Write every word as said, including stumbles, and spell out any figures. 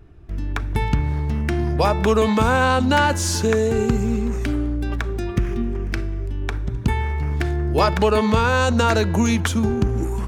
What would a man not say? What would a man not agree to?